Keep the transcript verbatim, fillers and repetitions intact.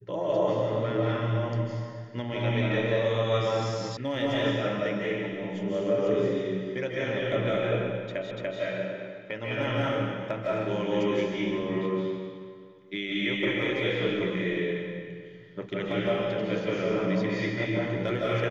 Todos programamos, no muy capiteados, no es tan técnico como su valor, pero tiene una carga cha- cha- fenomenal, tantos goles seguidos, y yo creo que eso es lo que, lo que le falta a muchas personas, la disciplina, porque tal vez